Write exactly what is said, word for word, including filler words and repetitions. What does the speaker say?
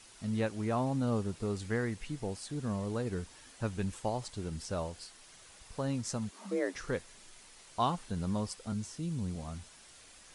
and yet we all know that those very people sooner or later have been false to themselves, playing some queer trick, often the most unseemly one.